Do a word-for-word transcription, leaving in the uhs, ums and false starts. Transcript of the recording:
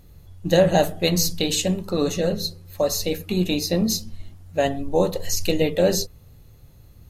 There have been station closures for safety reasons when both escalators